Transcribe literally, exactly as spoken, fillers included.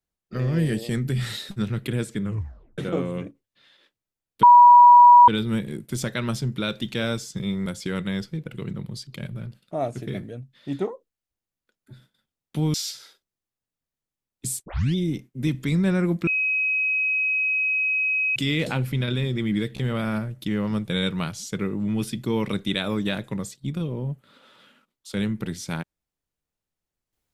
Ay, hay Eh, gente, no lo creas que no, no pero, sé. pero es me- te sacan más en pláticas, en naciones, y te recomiendo música y tal. Ah, Creo sí, que, también. ¿Y tú? pues, sí, depende a largo plazo que al final de, de mi vida que me va, que me va a mantener más, ser un músico retirado ya conocido o ser empresario.